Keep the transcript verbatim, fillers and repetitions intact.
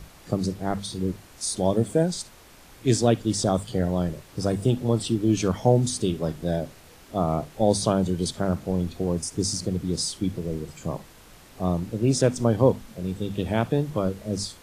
becomes an absolute slaughter fest, is likely South Carolina. Because I think once you lose your home state like that, uh, all signs are just kind of pointing towards this is going to be a sweep away with Trump. Um, at least that's my hope. Anything could happen, but as